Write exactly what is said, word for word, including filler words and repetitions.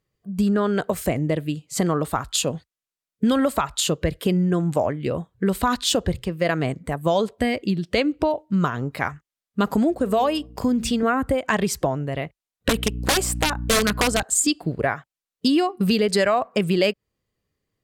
di non offendervi se non lo faccio. Non lo faccio perché non voglio, lo faccio perché veramente a volte il tempo manca. Ma comunque voi continuate a rispondere, perché questa è una cosa sicura. Io vi leggerò e vi leggo